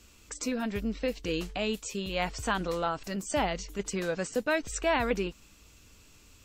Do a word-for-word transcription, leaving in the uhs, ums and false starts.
two hundred fifty. A T F Sandel laughed and said, "The two of us are both scaredy."